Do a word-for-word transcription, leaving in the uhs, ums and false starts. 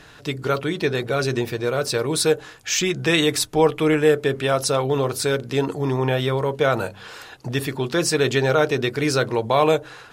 gratuite de gaze din Federația Rusă și de exporturile pe piața unor țări din Uniunea Europeană. Dificultățile generate de criza globală